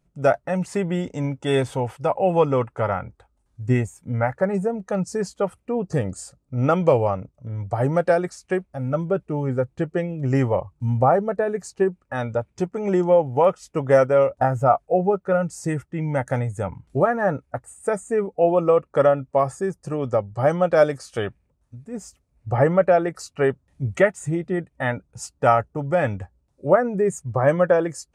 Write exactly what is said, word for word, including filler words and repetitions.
the M C B in case of the overload current. This mechanism consists of two things. Number one, bimetallic strip, and number two is a tripping lever. Bimetallic strip and the tripping lever works together as a overcurrent safety mechanism. When an excessive overload current passes through the bimetallic strip, this bimetallic strip gets heated and start to bend. When this bimetallic